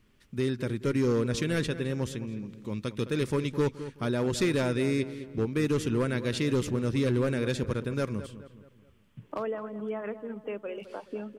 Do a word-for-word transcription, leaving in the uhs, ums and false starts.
del territorio nacional. Ya tenemos en contacto telefónico a la vocera de Bomberos, Luana Calleros. Buenos días, Luana, gracias por atendernos. Hola, buen día, gracias a ustedes por el espacio.